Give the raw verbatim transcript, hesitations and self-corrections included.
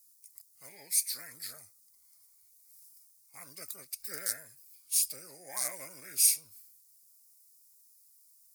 Hello, stranger. I'm the good king. Stay a while and listen.